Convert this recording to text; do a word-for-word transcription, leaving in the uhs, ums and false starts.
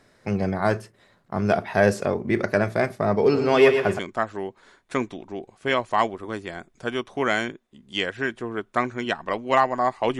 جامعات عاملة أبحاث أو بيبقى كلام فاهم، فبقول إن هو يبحث.请大叔正堵住，非要罚五十块钱，他就突然也是就是当成哑巴了，乌拉乌拉好久。